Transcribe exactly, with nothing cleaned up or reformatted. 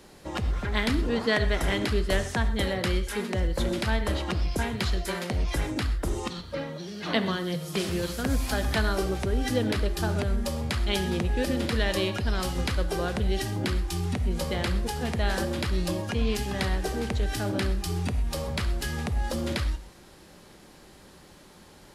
En özel ve en güzel sahneleri sizler için paylaşmak paylaşacağız. Emanet seviyorsanız kanalımızı izlemede kalın. En yeni görüntüleri kanalımızda bulabilirsiniz. Bizden bu kadar. İyi seyirler. Hoşça kalın.